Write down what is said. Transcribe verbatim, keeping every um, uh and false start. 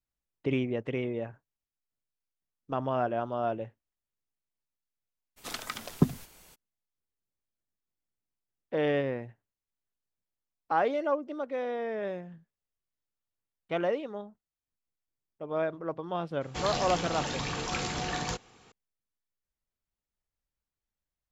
Trivia, trivia. Vamos a darle, vamos a darle. Eh, ahí en la última que, que le dimos, lo, pode- lo podemos hacer. ¿No? ¿O la cerraste?